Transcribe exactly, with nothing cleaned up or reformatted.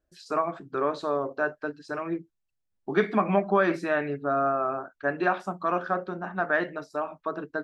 الصراحة في الدراسة بتاعت تالتة ثانوي، وجبت مجموع كويس يعني، فكان دي أحسن قرار خدته إن إحنا بعدنا الصراحة في فترة